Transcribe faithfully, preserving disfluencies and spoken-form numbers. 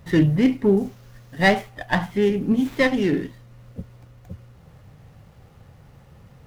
ce dépôt reste assez mystérieuse.